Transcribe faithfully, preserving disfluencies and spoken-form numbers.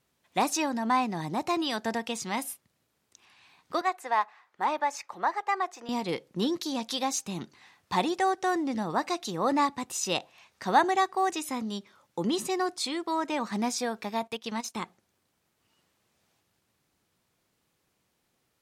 ラジオの前のあなたにお届けします。ごがつは前橋駒形町にある人気焼き菓子店パリドートンヌの若きオーナーパティシエ川村浩二さんにお店の厨房でお話を伺ってきました。